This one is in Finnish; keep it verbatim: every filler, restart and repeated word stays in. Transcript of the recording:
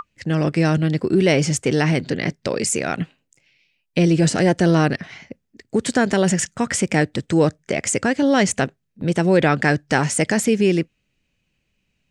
teknologia on niin kuin yleisesti lähentyneet toisiaan. Eli jos ajatellaan, kutsutaan tällaiseksi kaksikäyttötuotteeksi kaikenlaista, mitä voidaan käyttää sekä siviili-